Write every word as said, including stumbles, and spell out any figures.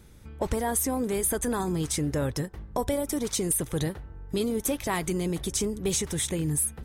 Operasyon ve satın alma için dördü, operatör için sıfırı, menüyü tekrar dinlemek için beşi tuşlayınız.